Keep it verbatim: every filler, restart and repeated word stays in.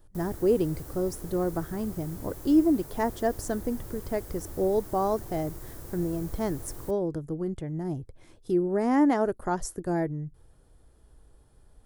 not waiting to close the door behind him, or even to catch up something to protect his old bald head from the intense cold of the winter night. He ran out across the garden.